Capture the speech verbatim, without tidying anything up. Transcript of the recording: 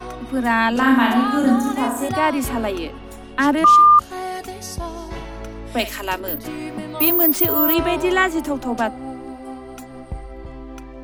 फोरा लामानि गोरोन्थि फारसे गारि सालायो आरो बाय खालामो। बे मोनसे ओरैबायदि लाजिथावथाव बाथ्रा